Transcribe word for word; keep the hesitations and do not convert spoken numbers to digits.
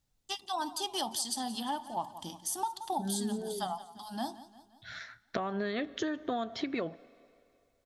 일 년 동안 티비 없이 살기 할 것 같아. 스마트폰 없이는 못 음, 살아. 너는? 나는 일주일 동안 티비